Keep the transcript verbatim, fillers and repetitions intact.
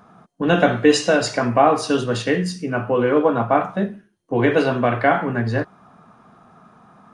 Una tempesta escampà els seus vaixells i Napoleó Bonaparte pogué desembarcar un exèrcit.